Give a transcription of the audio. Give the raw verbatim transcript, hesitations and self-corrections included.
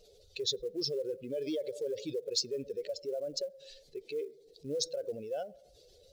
que se propuso desde el primer día que fue elegido presidente de Castilla-La Mancha, de que nuestra comunidad